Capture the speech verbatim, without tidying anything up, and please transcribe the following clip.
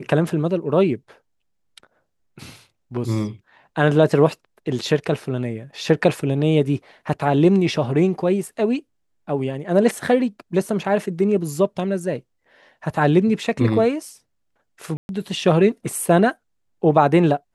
الكلام في المدى القريب. بص، امم انا دلوقتي رحت الشركه الفلانيه الشركه الفلانيه دي هتعلمني شهرين كويس قوي، او يعني انا لسه خريج، لسه مش عارف الدنيا بالظبط عامله ازاي. هتعلمني بشكل امم كويس في مده الشهرين السنه، وبعدين لا